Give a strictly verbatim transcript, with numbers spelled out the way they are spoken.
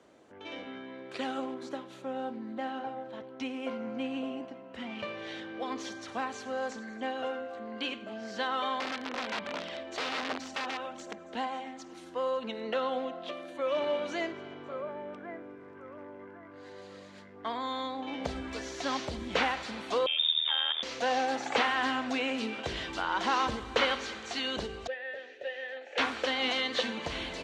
Closed off from love, I didn't need the pain. Once or twice was enough, and it was on the name. Time starts to pass before you know it, you're frozen. Oh, but something happened for the first time with you. My heart had melted to the ground, something true.